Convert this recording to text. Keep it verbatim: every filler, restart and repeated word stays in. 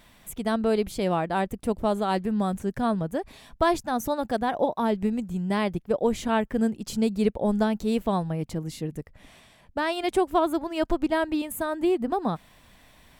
Eskiden böyle bir şey vardı. Artık çok fazla albüm mantığı kalmadı. Baştan sona kadar o albümü dinlerdik ve o şarkının içine girip ondan keyif almaya çalışırdık. Ben yine çok fazla bunu yapabilen bir insan değildim ama